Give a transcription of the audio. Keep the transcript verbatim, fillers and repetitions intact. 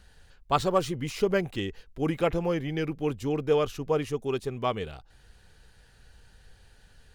পাশাপাশি বিশ্বব্যাঙ্ককে পরিকাঠামোয় ঋণের উপর জোর দেওয়ার সুপারিশও করেছেন বামেরা।